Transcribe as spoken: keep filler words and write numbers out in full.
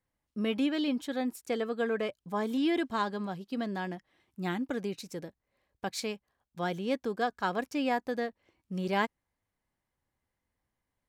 മെഡിവെൽ insurance ചെലവുകളുടെ വലിയൊരു ഭാഗം വഹിക്കുമെന്നാണ് ഞാൻ പ്രതീക്ഷിച്ചത്, പക്ഷേ വലിയ തുക കവർ ചെയ്യാത്തത് നിരാ